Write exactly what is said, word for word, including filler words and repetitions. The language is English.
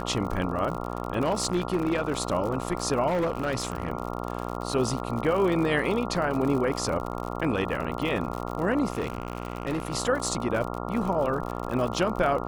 him, Penrod, and I'll sneak in the other stall and fix it all up nice for him, so as he can go in there any time when he wakes up and lay down again, or anything. And if he starts to get up, you holler, and I'll jump out